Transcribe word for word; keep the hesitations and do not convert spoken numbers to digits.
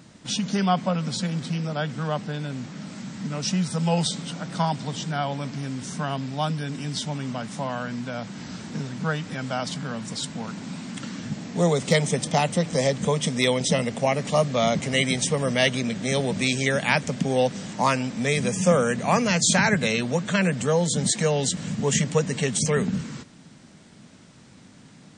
She came up out of the same team that I grew up in, and, you know, she's the most accomplished now Olympian from London in swimming by far, and uh, is a great ambassador of the sport. We're with Ken Fitzpatrick, the head coach of the Owen Sound Aquatic Club. Uh, Canadian swimmer Maggie McNeil will be here at the pool on May the third. On that Saturday, what kind of drills and skills will she put the kids through?